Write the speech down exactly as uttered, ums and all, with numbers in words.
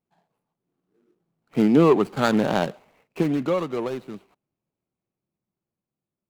He knew it was time to act. Can you go to Galatians